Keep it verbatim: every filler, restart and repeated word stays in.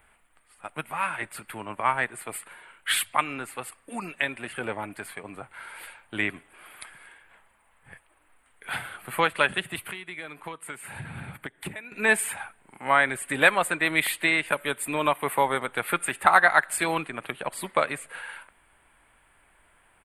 Das hat mit Wahrheit zu tun und Wahrheit ist was Spannendes, was unendlich relevant ist für unser Leben. Bevor ich gleich richtig predige, ein kurzes Bekenntnis meines Dilemmas, in dem ich stehe. Ich habe jetzt nur noch, bevor wir mit der vierzig Tage Aktion, die natürlich auch super ist,